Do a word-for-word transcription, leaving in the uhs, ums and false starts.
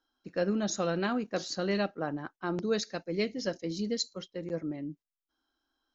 Gótica d'una sola nau i capçalera plana, amb dues capelletes afegides posteriorment.